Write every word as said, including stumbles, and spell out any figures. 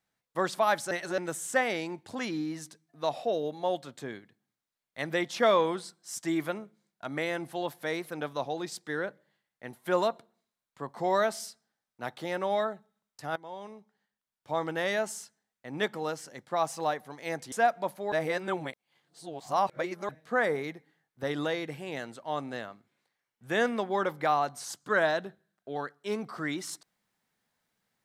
Verse five says, and the saying pleased the whole multitude. And they chose Stephen, a man full of faith and of the Holy Spirit, and Philip, Prochorus, Nicanor, Timon, Parmenas, and Nicholas, a proselyte from Antioch. Set before they had them. So they prayed, they laid hands on them. Then the word of God spread or increased